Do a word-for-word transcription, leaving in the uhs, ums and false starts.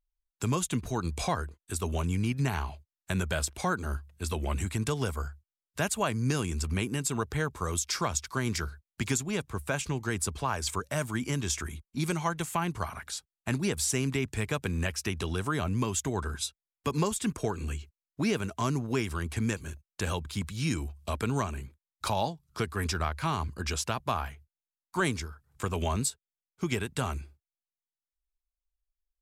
The most important part is the one you need now, and the best partner is the one who can deliver. That's why millions of maintenance and repair pros trust Grainger, because we have professional-grade supplies for every industry, even hard-to-find products. And we have same-day pickup and next-day delivery on most orders. But most importantly, we have an unwavering commitment to help keep you up and running. Call, click Grainger dot com, or just stop by. Grainger, for the ones who get it done.